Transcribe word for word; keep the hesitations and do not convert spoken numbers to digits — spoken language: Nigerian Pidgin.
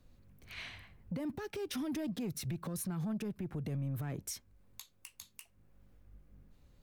Dem package one hundred gifts because na one hundred people dem invite.